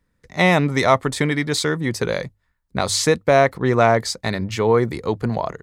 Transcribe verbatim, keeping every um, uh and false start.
and the opportunity to serve you today. Now sit back, relax, and enjoy the open water.